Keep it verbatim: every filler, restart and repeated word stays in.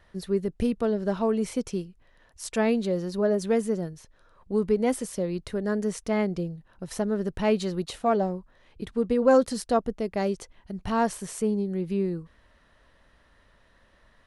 with the people of the holy city, strangers as well as residents, will be necessary to an understanding of some of the pages which follow, it would be well to stop at the gate and pass the scene in review.